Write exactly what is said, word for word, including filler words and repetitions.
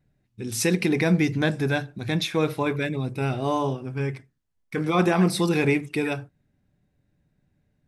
السلك اللي كان بيتمد ده ما كانش فيه واي فاي باين وقتها، اه انا فاكر. كان بيقعد يعمل صوت غريب كده.